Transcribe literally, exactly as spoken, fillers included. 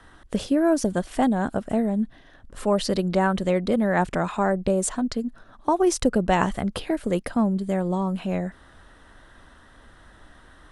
The heroes of the Fena of Erin, before sitting down to their dinner after a hard day's hunting, always took a bath and carefully combed their long hair.